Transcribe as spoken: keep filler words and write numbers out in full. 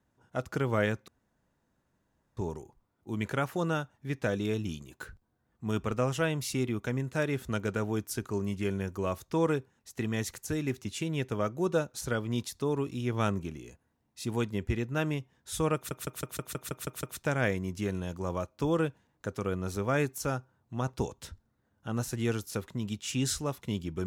открывая Тору. У микрофона Виталий Алиник. Мы продолжаем серию комментариев на годовой цикл недельных глав Торы, стремясь к цели в течение этого года сравнить Тору и Евангелие. Сегодня перед нами сорок вторая недельная глава Торы, которая называется «Матот». Она содержится в книге «Числа», в книге